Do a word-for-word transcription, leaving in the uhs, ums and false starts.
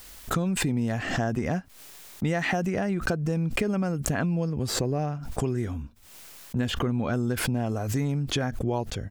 كن في مياه هادئة. مياه هادئة يقدم كلمة للتأمل والصلاة كل يوم. نشكر مؤلفنا العظيم جاك والتر.